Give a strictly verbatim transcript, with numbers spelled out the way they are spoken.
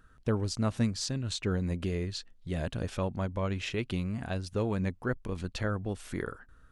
There was nothing sinister in the gaze, yet I felt my body shaking as though in the grip of a terrible fear.